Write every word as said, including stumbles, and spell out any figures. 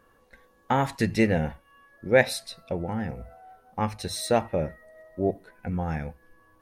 After dinner, rest a while; after supper, walk a mile.